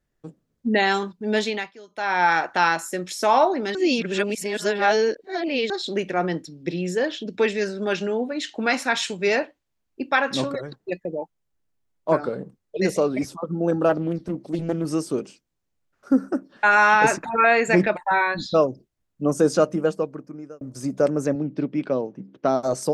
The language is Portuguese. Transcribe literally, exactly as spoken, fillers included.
Não, imagina aquilo está tá sempre sol, imagina, e vejamos literalmente brisas, depois vês umas nuvens, começa a chover e para de chover okay. e acabou. Ok. Pronto. Olha só, isso faz-me lembrar muito o clima nos Açores. Ah, assim, pois, é capaz. Tropical. Não sei se já tiveste a oportunidade de visitar, mas é muito tropical. Tipo, tá